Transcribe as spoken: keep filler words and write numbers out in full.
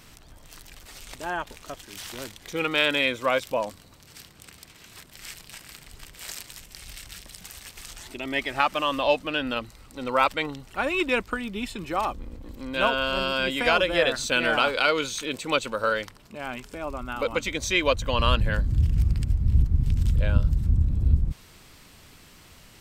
That apple custard is good. Tuna mayonnaise rice ball. Did I make it happen on the open and the in the wrapping? I think you did a pretty decent job. No, nope, you, you got to get it centered. Yeah. I, I was in too much of a hurry. Yeah, you failed on that but, one. But you can see what's going on here. Yeah.